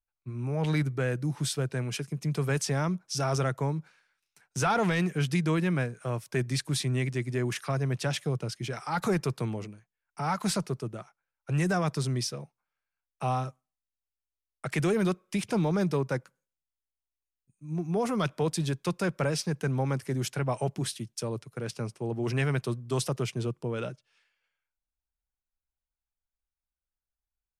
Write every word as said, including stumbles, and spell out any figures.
modlitbe, Duchu Svätému, všetkým týmto veciam, zázrakom. Zároveň vždy dojdeme v tej diskusii niekde, kde už kladieme ťažké otázky, že ako je toto možné? A ako sa toto dá? A nedáva to zmysel. A, a keď dojdeme do týchto momentov, tak m- môžeme mať pocit, že toto je presne ten moment, keď už treba opustiť celé to kresťanstvo, lebo už nevieme to dostatočne zodpovedať.